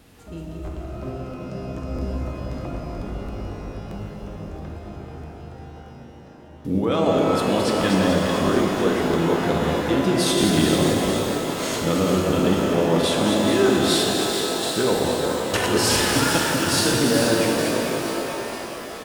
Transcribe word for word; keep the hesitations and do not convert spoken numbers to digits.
Well, it's once again my great pleasure to welcome into the studio none other than Nate Wallace, who is still the city manager